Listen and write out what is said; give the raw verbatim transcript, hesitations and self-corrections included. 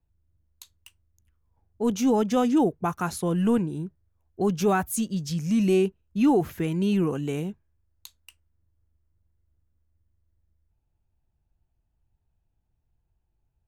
Ojú ọjọ́ yóò pakasọ lónìí, òjò àti ìjì líle yóò fẹ́ ní ìrọ̀lẹ́.